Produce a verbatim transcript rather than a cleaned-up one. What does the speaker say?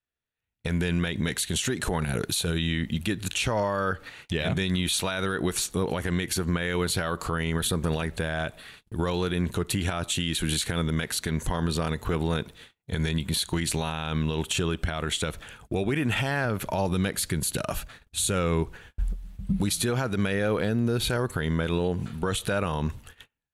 and then make Mexican street corn out of it. So you, you get the char, yeah. and then you slather it with like a mix of mayo and sour cream or something like that. You roll it in cotija cheese, which is kind of the Mexican Parmesan equivalent. And then you can squeeze lime, little chili powder stuff. Well, we didn't have all the Mexican stuff. So we still had the mayo and the sour cream, made a little, brushed that on.